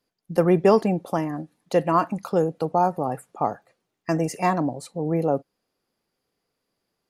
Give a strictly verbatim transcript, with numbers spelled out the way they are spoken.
The rebuilding plan did not include the wildlife park, and these animals were relocated.